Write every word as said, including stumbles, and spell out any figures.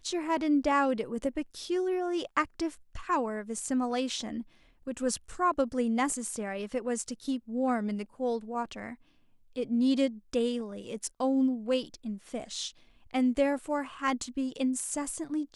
nature had endowed it with a peculiarly active power of assimilation, which was probably necessary if it was to keep warm in the cold water. It needed daily its own weight in fish, and therefore had to be incessantly